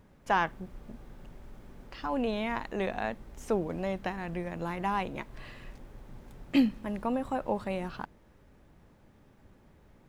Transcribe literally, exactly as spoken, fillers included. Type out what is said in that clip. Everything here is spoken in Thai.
จากเท่านี้เหลือศูนย์ในแต่ละเดือนรายได้อย่างเงี้ย มันก็ไม่ค่อยโอเคอะค่ะ